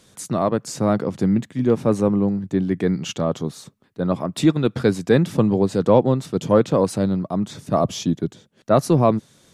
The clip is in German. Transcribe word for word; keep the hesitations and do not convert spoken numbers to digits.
letzten Arbeitstag auf der Mitgliederversammlung den Legendenstatus. Der noch amtierende Präsident von Borussia Dortmund wird heute aus seinem Amt verabschiedet. Dazu haben